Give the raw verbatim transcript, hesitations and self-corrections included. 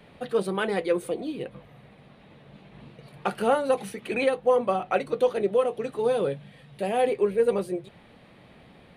wake wa zamani hajamfanyia. Akaanza kufikiria kwamba alikotoka ni bora kuliko wewe, tayari unatengeneza mazingira